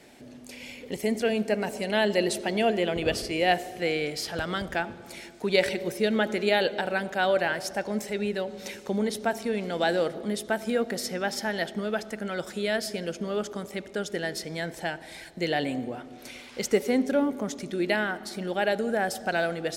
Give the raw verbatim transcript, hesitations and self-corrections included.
El Centro Internacional del Español de la Universidad de Salamanca, cuya ejecución material arranca ahora, está concebido como un espacio innovador, un espacio que se basa en las nuevas tecnologías y en los nuevos conceptos de la enseñanza de la lengua. Este centro constituirá, sin lugar a dudas, para la Universidad